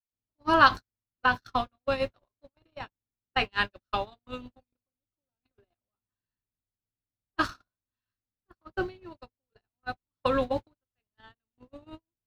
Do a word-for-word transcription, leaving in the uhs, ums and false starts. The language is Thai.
เพราะว่ารักรักเขาด้วยแต่ว่ากูไม่ได้อยากแต่งงานกับเขามึงเขาจะไม่อยู่กับกูแล้วแบบเขารู้ว่ากูจะแต่งงานกับมึง